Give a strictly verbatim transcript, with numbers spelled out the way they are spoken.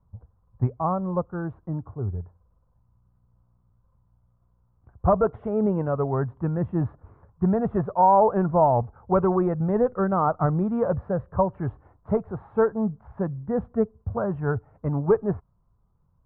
the onlookers included. Public shaming, in other words, diminishes, diminishes all involved. Whether we admit it or not, our media-obsessed cultures takes a certain sadistic pleasure in witnessing